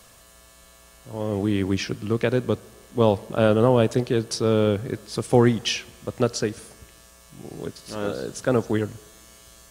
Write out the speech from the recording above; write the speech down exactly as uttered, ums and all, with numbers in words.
uh, we we should look at it. But well, I don't know. I think it's uh, it's a for each, but not safe. It's uh, it's kind of weird.